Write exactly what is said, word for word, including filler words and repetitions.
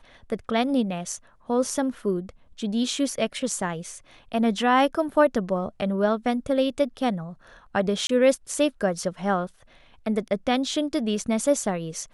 that cleanliness, wholesome food, judicious exercise, and a dry, comfortable, and well-ventilated kennel are the surest safeguards of health, and that attention to these necessaries